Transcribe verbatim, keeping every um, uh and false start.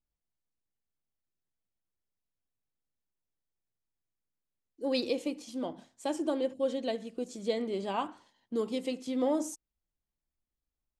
Oui, effectivement. Ça, c'est dans mes projets de la vie quotidienne déjà. Donc, effectivement,